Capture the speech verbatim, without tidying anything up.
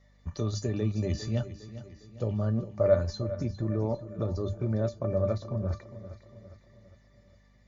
de la Iglesia toman para su título las dos primeras palabras con las